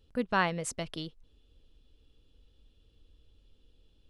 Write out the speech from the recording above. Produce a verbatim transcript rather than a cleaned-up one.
Goodbye, Miss Becky.